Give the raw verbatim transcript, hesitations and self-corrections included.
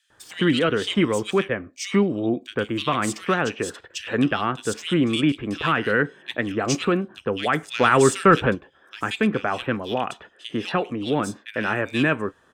Three other heroes with him, Zhu Wu, the divine strategist, Chen Da, the stream-leaping tiger, and Yang Chun, the white flower serpent. I think about him a lot. He helped me once, and I have never